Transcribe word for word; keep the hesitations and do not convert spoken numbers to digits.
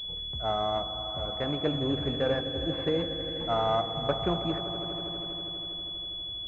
chemical use filter है, उससे बच्चों की